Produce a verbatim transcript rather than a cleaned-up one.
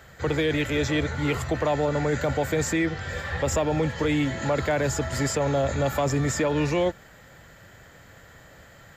Perder e reagir e recuperar a bola no meio campo ofensivo, passava muito por aí marcar essa posição na, na fase inicial do jogo.